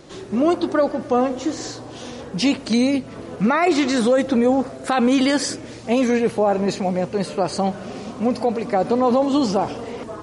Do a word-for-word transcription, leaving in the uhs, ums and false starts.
muito preocupantes de que mais de dezoito mil famílias em Juiz de Fora nesse momento estão em situação muito complicada. Então nós vamos usar